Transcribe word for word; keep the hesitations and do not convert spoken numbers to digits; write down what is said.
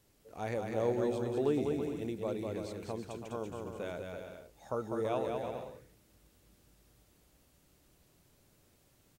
I have no reason to believe anybody has come to terms with that hard reality.